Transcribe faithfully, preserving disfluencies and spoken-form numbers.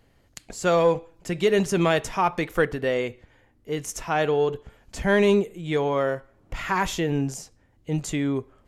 So to get into my topic for today, it's titled Turning Your Passions into